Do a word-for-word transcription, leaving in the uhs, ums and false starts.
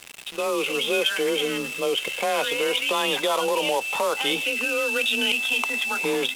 those resistors and those capacitors, things got a little more perky. Here's